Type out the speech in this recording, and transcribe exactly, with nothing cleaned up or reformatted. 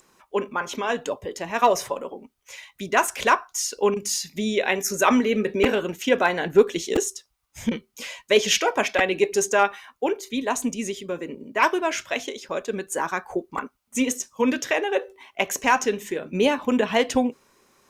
und manchmal doppelte Herausforderungen. Wie das klappt und wie ein Zusammenleben mit mehreren Vierbeinern wirklich ist, hm. welche Stolpersteine gibt es da und wie lassen die sich überwinden? Darüber spreche ich heute mit Sarah Kopmann. Sie ist Hundetrainerin, Expertin für mehr Hundehaltung